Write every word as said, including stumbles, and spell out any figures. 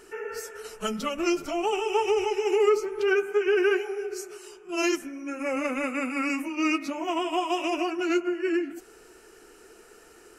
And done a thousand things I've never done before.